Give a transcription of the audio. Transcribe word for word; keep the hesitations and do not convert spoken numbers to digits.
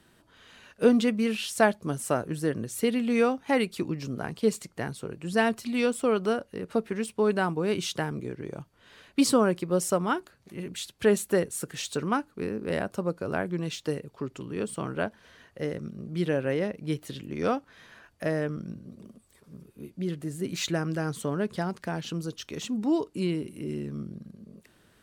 Önce bir sert masa üzerine seriliyor. Her iki ucundan kestikten sonra düzeltiliyor. Sonra da papirüs boydan boya işlem görüyor. Bir sonraki basamak işte preste sıkıştırmak veya tabakalar güneşte kurutuluyor. Sonra bir araya getiriliyor. Bir dizi işlemden sonra kağıt karşımıza çıkıyor. Şimdi bu